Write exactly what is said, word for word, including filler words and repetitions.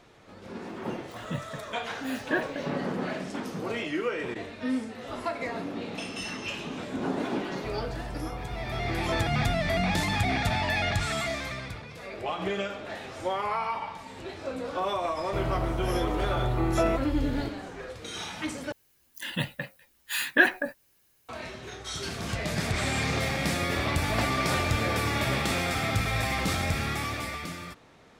What are you eating? Mm. Oh, yeah. One minute. Wow. Oh, I wonder if I can do it in a minute.